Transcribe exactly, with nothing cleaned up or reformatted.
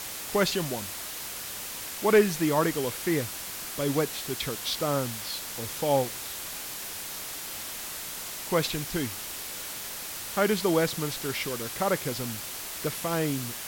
Question one. What is the article of faith by which the church stands or falls? Question two. How does the Westminster Shorter Catechism define